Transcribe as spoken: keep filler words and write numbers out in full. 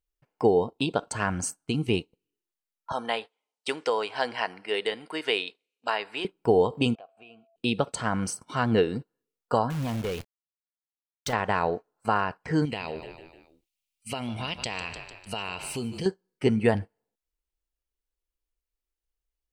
của Epoch Times tiếng Việt. Hôm nay, chúng tôi hân hạnh gửi đến quý vị bài viết của biên tập viên Epoch Times Hoa ngữ có nhan đề Trà đạo và thương đạo, văn hóa trà và phương thức kinh doanh.